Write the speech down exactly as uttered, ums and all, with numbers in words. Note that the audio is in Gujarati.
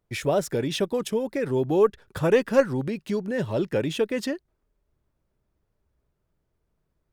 વિશ્વાસ કરી શકો છો કે રોબોટ ખરેખર રુબિક ક્યુબને હલ કરી શકે છે?